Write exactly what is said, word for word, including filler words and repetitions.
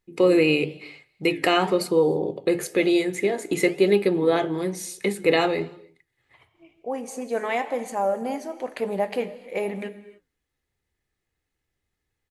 tipo de, de casos o experiencias y se tiene que mudar, ¿no? Es, es grave. Uy, sí, yo no había pensado en eso porque mira que el